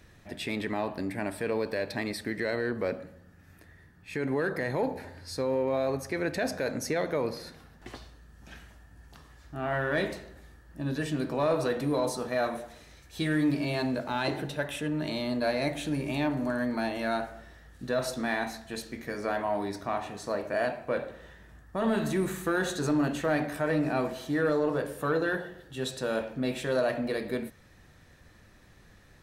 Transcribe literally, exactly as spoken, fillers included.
To change them out and trying to fiddle with that tiny screwdriver, but should work, I hope. So uh, let's give it a test cut and see how it goes. Alright, in addition to the gloves, I do also have hearing and eye protection, and I actually am wearing my uh, dust mask just because I'm always cautious like that. But what I'm going to do first is I'm going to try cutting out here a little bit further just to make sure that I can get a good